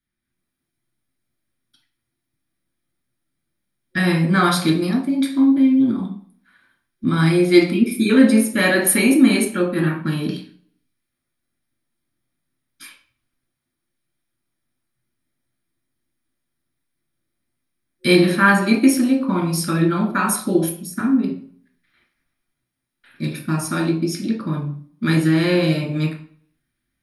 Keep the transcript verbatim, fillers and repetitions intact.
É, não, acho que ele nem atende convênio, não. Mas ele tem fila de espera de seis meses para operar com ele. Ele faz lipo e silicone, só ele não faz rosto, sabe? Ele faz só lipo e silicone. Mas é